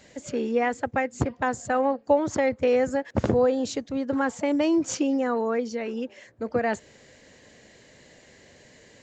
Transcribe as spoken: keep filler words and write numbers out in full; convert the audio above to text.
Sim, e essa participação, com certeza, foi instituída uma sementinha hoje aí no coração